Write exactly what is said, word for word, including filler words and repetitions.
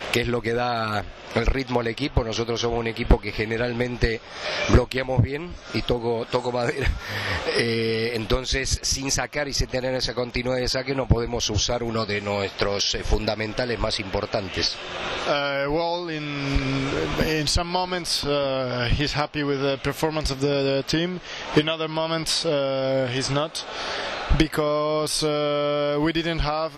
que es lo que da el ritmo al equipo. Nosotros somos un equipo que generalmente bloqueamos bien, y toco, toco madera, eh, entonces sin sacar y sin tener esa continuidad de saque no podemos usar uno de nuestros eh, fundamentales más importantes. Uh, well, in in some moments uh, he's happy with the performance of the, the team. In other moments uh, he's not, because uh, we didn't have